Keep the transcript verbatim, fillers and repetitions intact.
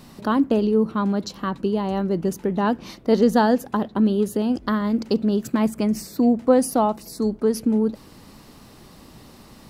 Can't tell you how much happy I am with this product. The results are amazing and it makes my skin super soft, super smooth.